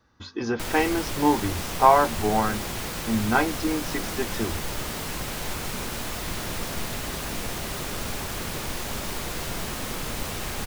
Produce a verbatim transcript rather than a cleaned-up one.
is a famous movie star born in nineteen sixty-two.